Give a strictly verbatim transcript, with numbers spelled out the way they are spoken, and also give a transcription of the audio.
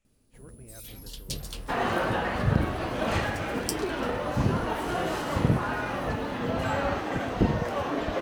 Shortly after this arrest.